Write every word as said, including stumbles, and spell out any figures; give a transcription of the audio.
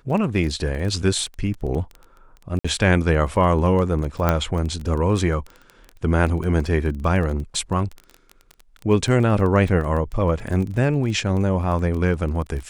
One of these days, this people understand they are far lower than the class whence D'Arozio, the man who imitated Byron, sprung, will turn out a writer or a poet, and then we shall know how they live and what they